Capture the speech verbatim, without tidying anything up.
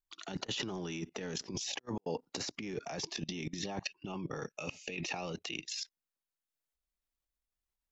Additionally, there is considerable dispute as to the exact number of fatalities.